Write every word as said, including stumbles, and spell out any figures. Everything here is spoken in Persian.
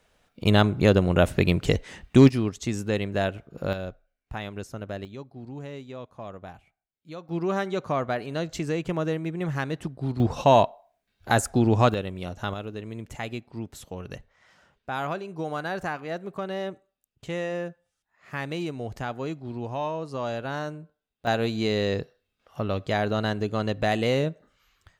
اینم یادمون رفت بگیم که دو جور چیز داریم در پیام رسانه، بله، یا گروه یا کاربر، یا گروهن یا کاربر. اینا چیزایی که ما داریم میبینیم همه تو گروه ها، از گروه ها داره میاد، همه رو داریم میبینیم تگ گروپس خورده. به هر حال این گمانه رو تقویت میکنه که همه محتوای گروه ها ظاهراً برای حالا گردانندگان بله